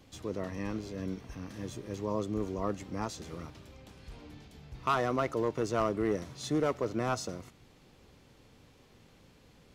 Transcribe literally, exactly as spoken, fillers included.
with our hands and uh, as, as well as move large masses around. Hi, I'm Michael Lopez Alegria. Suit up with NASA.